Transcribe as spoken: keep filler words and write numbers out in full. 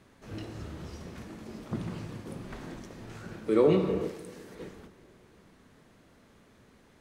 Warum?